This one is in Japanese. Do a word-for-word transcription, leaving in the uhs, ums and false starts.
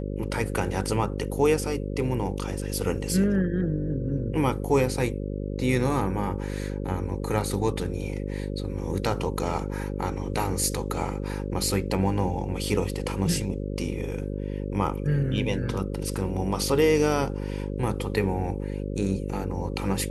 体育館に集まって高野祭ってものを開催するんですよね。うんうんうん、まあ高野祭っていうのは、まあ、あのクラスごとにその歌とかあのダンスとか、まあ、そういったものを披露して楽しむっていう、うん、まあ、イベントだったんですけども、まあ、それが、まあ、とてもいいあの楽しく